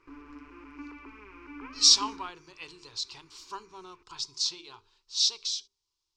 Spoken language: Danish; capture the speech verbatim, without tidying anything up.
I samarbejde med alle deres kan, Frontrunner præsenterer seks